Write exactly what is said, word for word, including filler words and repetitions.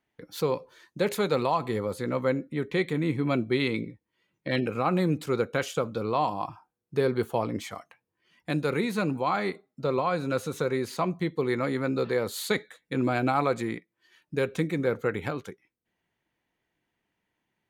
So that's why the law gave us, you know, when you take any human being and run him through the test of the law, they'll be falling short. And the reason why the law is necessary is some people, you know, even though they are sick, in my analogy, they're thinking they're pretty healthy.